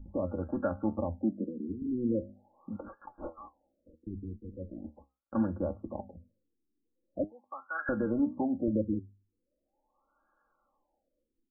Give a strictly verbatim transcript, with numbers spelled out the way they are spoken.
Cu a trecut asupra tuturor. Am încheiat citatul. Acest pasaj a devenit punctul de plecare.